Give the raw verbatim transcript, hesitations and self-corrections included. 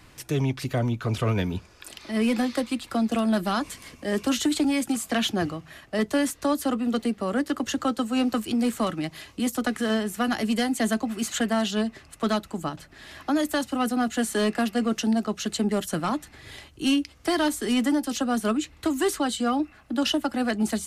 tymi plikami kontrolnymi? Jednolite pliki kontrolne V A T to rzeczywiście nie jest nic strasznego. To jest to, co robimy do tej pory, tylko przygotowujemy to w innej formie. Jest to tak zwana ewidencja zakupów i sprzedaży w podatku V A T. Ona jest teraz prowadzona przez każdego czynnego przedsiębiorcę V A T i teraz jedyne, co trzeba zrobić, to wysłać ją do szefa Krajowej Administracji